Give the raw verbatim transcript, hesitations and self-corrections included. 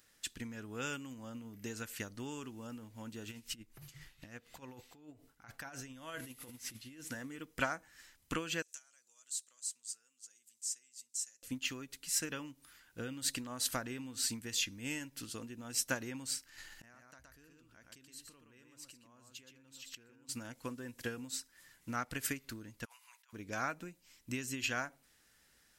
de primeiro ano, um ano desafiador, um ano onde a gente é, colocou a casa em ordem, como se diz, né, Miro, para projetar agora os próximos anos, aí, vinte e seis, vinte e sete, vinte e oito, que serão anos que nós faremos investimentos, onde nós estaremos é, atacando aqueles problemas que nós diagnosticamos, né, quando entramos na prefeitura. Então, muito obrigado e desde já